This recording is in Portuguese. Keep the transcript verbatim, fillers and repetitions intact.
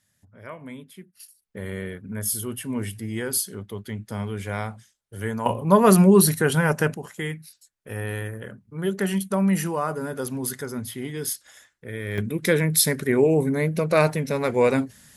Realmente, eh, nesses últimos dias eu estou tentando já ver no novas músicas, né, até porque, eh, meio que a gente dá uma enjoada, né, das músicas antigas, eh, do que a gente sempre ouve, né, então estava tentando agora